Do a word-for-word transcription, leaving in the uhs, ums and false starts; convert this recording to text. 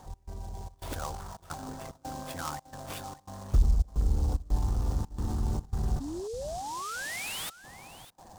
self-creating giants.